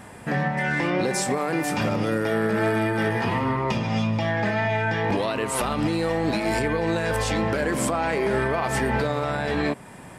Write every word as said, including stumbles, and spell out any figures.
Let's run for cover. What if I'm the only hero left? You better fire off your gun.